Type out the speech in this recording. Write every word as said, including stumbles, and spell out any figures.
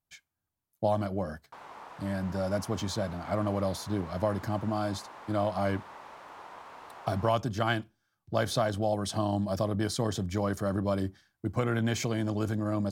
while I'm at work. And uh, that's what she said. And I don't know what else to do. I've already compromised. You know, I I brought the giant life-size walrus home. I thought it'd be a source of joy for everybody. We put it initially in the living room as